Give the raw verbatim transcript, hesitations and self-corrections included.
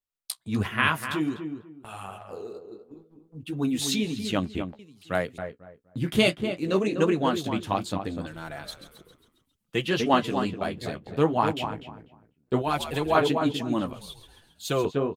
You have to, uh, when you see these young people, right? You can't, nobody nobody wants to be taught something when they're not asking for it. They just want you to lead by example. They're watching. They're watching. They're watching each one of us. So